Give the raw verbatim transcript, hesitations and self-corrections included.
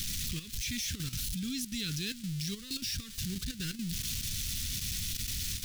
Club শিষ্যরা Luis দিয়াজের জোরালো shot রুখে দেন।